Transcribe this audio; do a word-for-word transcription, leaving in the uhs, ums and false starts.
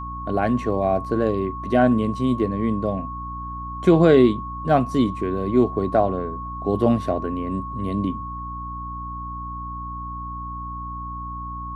篮球啊之类比较年轻一点的运动，就会让自己觉得又回到了国中小的年年龄。